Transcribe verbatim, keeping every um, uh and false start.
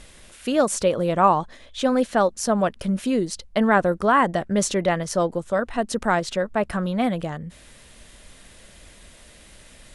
feel stately at all. She only felt somewhat confused and rather glad that Mister Dennis Oglethorpe had surprised her by coming in again.